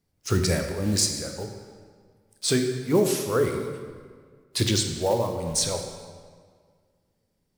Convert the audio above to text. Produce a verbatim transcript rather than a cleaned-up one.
for example, in this example. So you're free to just wallow in self.